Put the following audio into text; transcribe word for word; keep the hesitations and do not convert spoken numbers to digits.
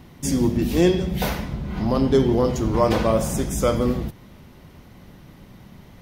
It will be in. Monday we want to run about six, seven